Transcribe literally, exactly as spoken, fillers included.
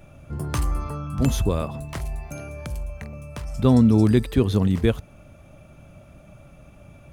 Bonsoir. Dans nos lectures en liberté,